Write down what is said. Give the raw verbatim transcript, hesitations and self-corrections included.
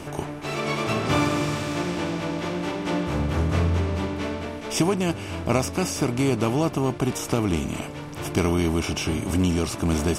Сегодня рассказ Сергея Довлатова «Представление», впервые вышедший в нью-йоркском издательстве